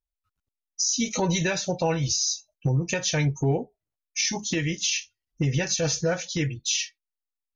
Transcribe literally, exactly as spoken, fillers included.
Six candidats sont en lice, dont Loukachenko, Choukievitch et Vyacheslav Kiebitch.